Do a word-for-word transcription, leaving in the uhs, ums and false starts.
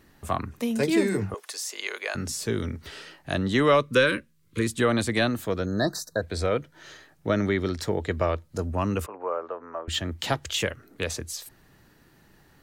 Fun. Thank, Thank you. you. Hope to see you again soon. And you out there, please join us again for the next episode when we will talk about the wonderful world of motion capture. Yes, it's